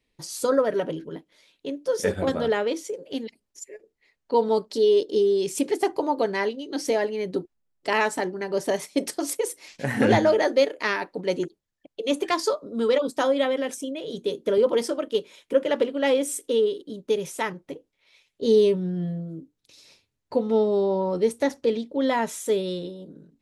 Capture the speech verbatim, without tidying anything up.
solo ver la película. Entonces, Es cuando verdad. la ves en, en la casa, como que eh, siempre estás como con alguien, no sé, alguien en tu casa, alguna cosa así, entonces no la logras ver a completito. En este caso, me hubiera gustado ir a verla al cine y te, te lo digo por eso, porque creo que la película es eh, interesante. em, Como de estas películas. eh,